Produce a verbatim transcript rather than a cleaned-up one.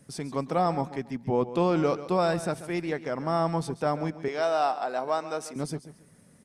nos encontrábamos que tipo todo lo, toda esa feria que armábamos estaba muy pegada a las bandas y no se